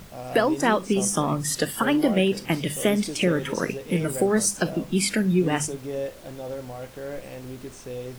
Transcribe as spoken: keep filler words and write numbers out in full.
belt out these songs to find a mate and defend territory in the forests of the eastern U S. So get another marker, and we could say